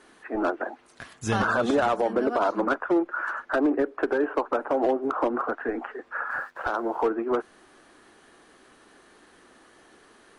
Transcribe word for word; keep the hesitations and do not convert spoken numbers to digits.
نازنید. همه عوامل برنامه‌تون همین ابتدای صحبت هم عذر میخوام بخاطر اینکه سرماخوردگی باید